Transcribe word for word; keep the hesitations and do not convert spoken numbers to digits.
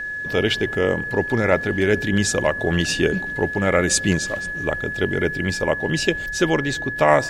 Hotărăște că propunerea trebuie retrimisă la comisie, propunerea respinsă, dacă trebuie retrimisă la comisie, se vor discuta